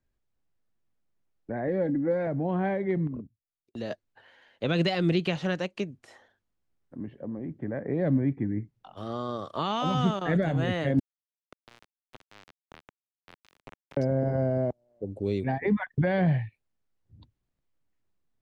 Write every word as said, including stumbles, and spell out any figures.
لعيبك ده مهاجم؟ لا. لعيبك ده امريكي عشان اتاكد. مش امريكي، لا، ايه امريكي دي؟ اه اما فيش اه لعيبه تمام. امريكان. آه. اوروجواي. لعيبك ده